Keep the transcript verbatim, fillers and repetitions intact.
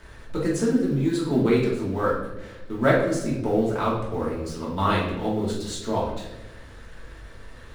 But consider the musical weight of the work, the recklessly bold outpourings of a mind almost distraught.